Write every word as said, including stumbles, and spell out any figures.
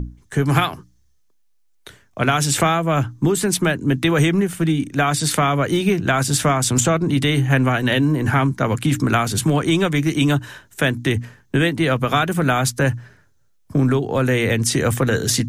København. Og Lars' far var modstandsmand, men det var hemmeligt, fordi Lars' far var ikke Lars' far som sådan, i det han var en anden end ham, der var gift med Lars' mor Inger, hvilket Inger fandt det nødvendigt at berette for Lars, da hun lå og lagde an til at forlade sit